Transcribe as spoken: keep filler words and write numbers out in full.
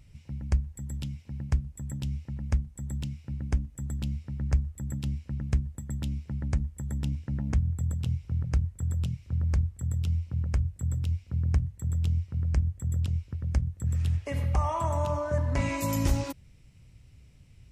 If all